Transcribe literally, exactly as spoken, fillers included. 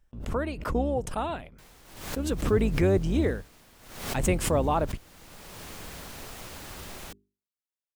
Pretty cool time. It was a pretty good year, I think, for a lot of people.